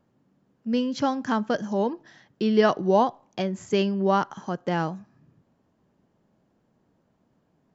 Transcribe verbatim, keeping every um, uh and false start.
Min Chong Comfort Home Elliot Walk and Seng Wah Hotel